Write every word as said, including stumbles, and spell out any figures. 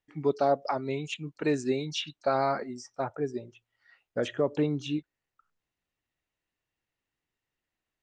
botar a mente no presente e tá e estar presente. Eu acho que eu aprendi